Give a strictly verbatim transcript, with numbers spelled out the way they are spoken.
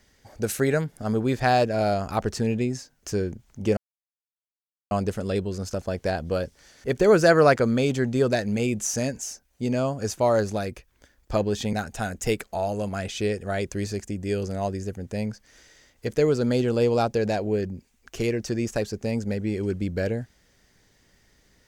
the freedom. I mean, we've had uh, opportunities to get on different labels and stuff like that. But if there was ever like a major deal that made sense, you know, as far as like publishing, not trying to take all of my shit, right? three sixty deals and all these different things. If there was a major label out there that would cater to these types of things, maybe it would be better.